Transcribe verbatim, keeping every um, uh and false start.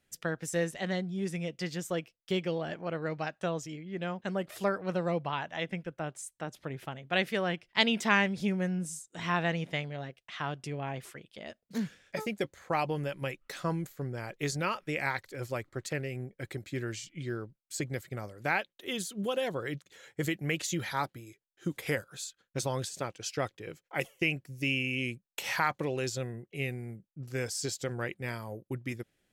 purposes and then using it to just like giggle at what a robot tells you, you know, and like flirt with a robot. I think that that's that's pretty funny. But I feel like anytime humans have anything, they're like, how do I freak it? I think the problem that might come from that is not the act of like pretending a computer's your significant other. That is whatever. It, if it makes you happy, who cares? As long as it's not destructive. I think the capitalism in the system right now would be the